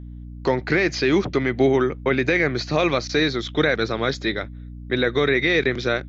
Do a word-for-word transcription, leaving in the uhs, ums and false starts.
Konkreetse juhtumi puhul oli tegemist halvas seisus kurepesamastiga, mille korrigeerimise